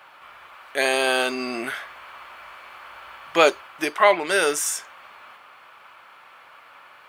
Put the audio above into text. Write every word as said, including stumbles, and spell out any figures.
And but the problem is,